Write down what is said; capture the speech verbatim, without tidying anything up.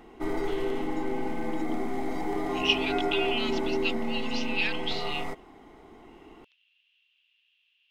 Джой, кто у нас пиздобол всей Руси?